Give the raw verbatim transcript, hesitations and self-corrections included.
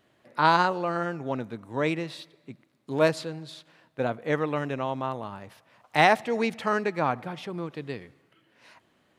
I learned one of the greatest lessons that I've ever learned in all my life. After we've turned to God, God, show me what to do.